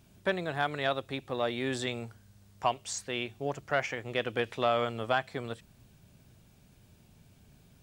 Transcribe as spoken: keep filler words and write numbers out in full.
Depending on how many other people are using pumps, the water pressure can get a bit low and the vacuum that